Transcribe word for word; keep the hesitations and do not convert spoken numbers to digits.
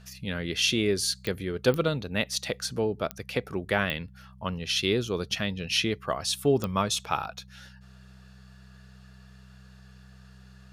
you know, your shares give you a dividend and that's taxable, but the capital gain on your shares or the change in share price, for the most part,